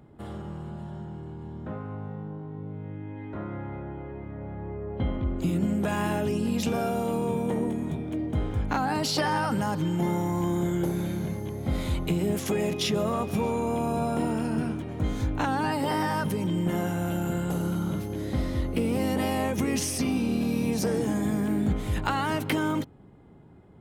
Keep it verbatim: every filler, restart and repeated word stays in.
In valleys low, I shall not mourn. If rich or poor, I have enough. In every season, I've come